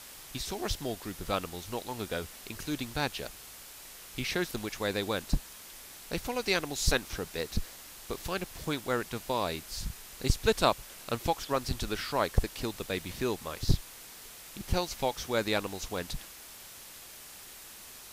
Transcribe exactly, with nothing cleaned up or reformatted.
He saw a small group of animals not long ago, including Badger. He shows them which way they went. They follow the animal's scent for a bit, but find a point where it divides. They split up, and Fox runs into the shrike that killed the baby field mice. He tells Fox where the animals went,